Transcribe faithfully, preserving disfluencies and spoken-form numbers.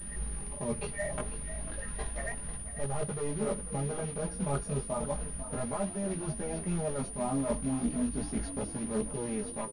okay ప్రభాతదేవి మంగళం drugs marks ప్రభాతదేవి చూస్తే కనుక ఇవాళ స్ట్రాంగ్ అప్ నుంచి సిక్స్ పర్సెంట్ వరకు ఈ స్టాక్